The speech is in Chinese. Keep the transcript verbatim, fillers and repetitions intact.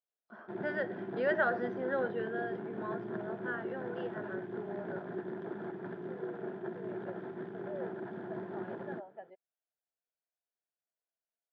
但是一个小时，其实我觉得羽毛球的话用力还蛮多的。嗯，对对，就是很怀那种感觉。